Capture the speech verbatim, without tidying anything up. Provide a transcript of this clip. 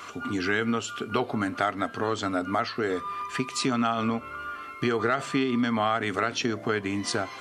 Tu književnost dokumentarna proza nadmašuje fikcionalnu, biografije i memoari vraćaju pojedinca